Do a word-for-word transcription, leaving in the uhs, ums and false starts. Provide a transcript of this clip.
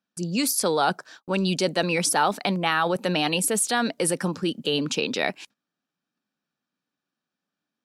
used to look when you did them yourself, and now with the Mani system is a complete game changer.